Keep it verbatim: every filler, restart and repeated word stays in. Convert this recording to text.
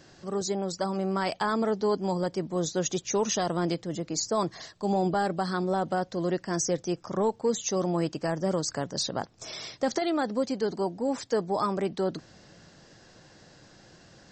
روز نوزدهم مای امر داد مهلت بازداشت چهار شهروند تاجیکستان گمانبر به حمله به طلوع کنسرتی کروکوس چهار ماه دیگر دراز کرده شود. دفتر مطبوعات دادگاه گفت با امر دادگاه